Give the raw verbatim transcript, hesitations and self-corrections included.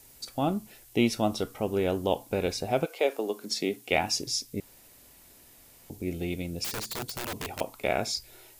one. These ones are probably a lot better. So have a careful look and see if gas is will be leaving the system. So it'll be hot gas.